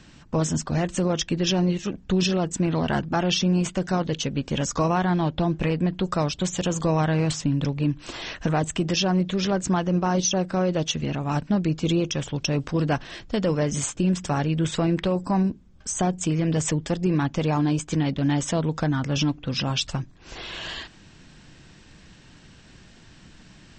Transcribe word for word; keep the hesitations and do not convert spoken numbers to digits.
Bosansko-hercegovački državni tužilac Milorad Barašin je istakao da će biti razgovarano o tom predmetu kao što se razgovara i o svim drugim. Hrvatski državni tužilac Mladen Bajić rekao je da će vjerovatno biti riječ o slučaju Purda, te da u vezi s tim stvari idu svojim tokom sa ciljem da se utvrdi materijalna istina i donese odluka nadležnog tužilaštva.